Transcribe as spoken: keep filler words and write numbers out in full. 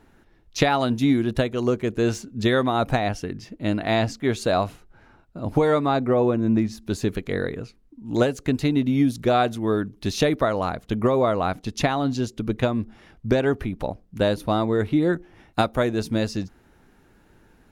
challenge you to take a look at this Jeremiah passage and ask yourself, uh, where am I growing in these specific areas? Let's continue to use God's word to shape our life, to grow our life, to challenge us to become better people. That's why we're here. I pray this message